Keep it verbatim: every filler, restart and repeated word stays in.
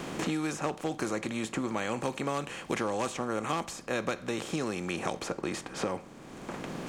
Few is helpful because I could use two of my own Pokemon, which are a lot stronger than Hops, uh, but the healing me helps at least, so